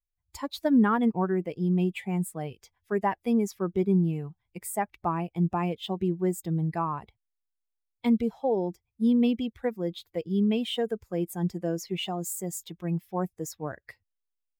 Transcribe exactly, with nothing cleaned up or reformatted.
Touch them not in order that ye may translate, for that thing is forbidden you, except by and by it shall be wisdom in God. And behold, ye may be privileged that ye may show the plates unto those who shall assist to bring forth this work.